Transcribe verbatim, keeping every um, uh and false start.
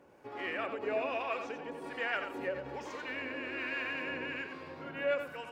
И обняжи бессмертие ушли.